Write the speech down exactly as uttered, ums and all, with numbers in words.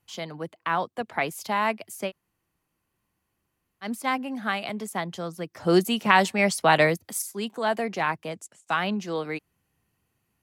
without the price tag. Say, I'm snagging high-end essentials like cozy cashmere sweaters, sleek leather jackets, fine jewelry,